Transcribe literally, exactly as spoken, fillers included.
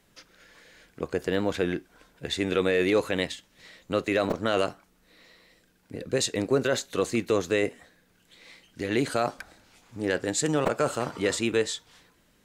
Los que tenemos el, el síndrome de Diógenes, no tiramos nada. Mira, ¿ves? Encuentras trocitos de, de lija. Mira, te enseño la caja y así ves